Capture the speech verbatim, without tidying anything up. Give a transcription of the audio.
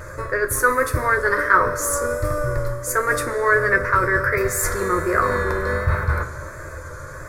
that it's so much more than a house, so much more than a powder-crazed ski-mobile.